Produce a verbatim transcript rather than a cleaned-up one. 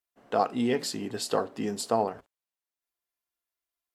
dot E X E to start the installer.